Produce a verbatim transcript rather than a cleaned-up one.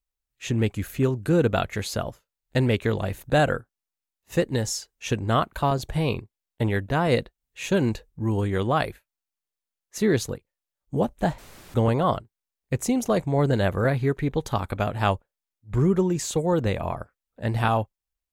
should make you feel good about yourself and make your life better. Fitness should not cause pain, and your diet shouldn't rule your life. Seriously, what the heck is going on? It seems like more than ever I hear people talk about how brutally sore they are and how